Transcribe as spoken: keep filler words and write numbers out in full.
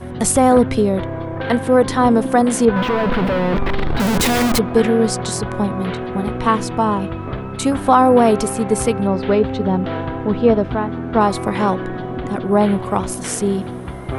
A sail appeared, and for a time a frenzy of joy prevailed, to return to bitterest disappointment when it passed by, too far away to see the signals waved to them or hear the frantic cries for help that rang across the sea.